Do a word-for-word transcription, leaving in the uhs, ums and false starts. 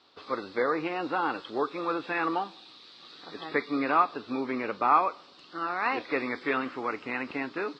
But it's very hands-on. It's working with this animal. Okay. It's picking it up. It's moving it about. All right. It's getting a feeling for what it can and can't do.